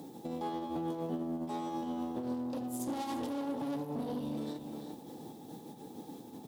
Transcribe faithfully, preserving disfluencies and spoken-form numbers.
It's like you're with me.